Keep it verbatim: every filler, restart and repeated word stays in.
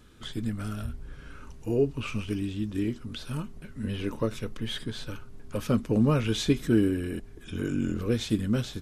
Cinéma, oh, pour changer les idées comme ça, mais je crois qu'il y a plus que ça. Enfin, pour moi, je sais que le, le vrai cinéma, c'est